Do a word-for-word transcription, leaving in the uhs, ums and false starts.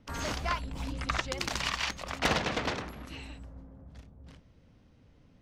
Take that, you piece of shit!